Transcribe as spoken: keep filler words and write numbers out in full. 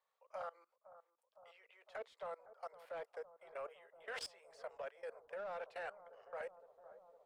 um, you, you touched on, on the fact that, you know, you're, you're seeing somebody and they're out of town, right?